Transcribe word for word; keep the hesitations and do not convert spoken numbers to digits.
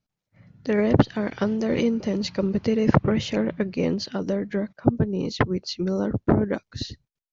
The reps are under intense competitive pressure against other drug companies with similar products.